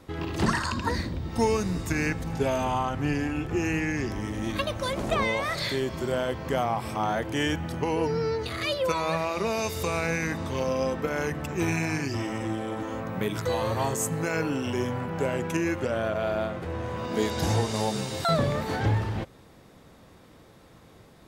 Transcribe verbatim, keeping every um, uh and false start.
كنت بتعمل ايه؟ انا كنت رحت ترجع حاجتهم. ايوه تعرف عقابك ايه؟ من القراصنة اللي انت كده بتخونهم.